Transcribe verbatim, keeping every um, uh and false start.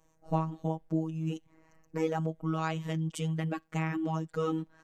Hoàng hồ bùa duyệt. Đây là một loại hình chuyên đánh bắt cá mồi cơm,